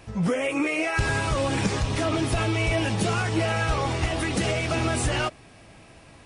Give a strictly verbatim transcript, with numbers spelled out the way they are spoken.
Bring me out, come and find me in the dark now.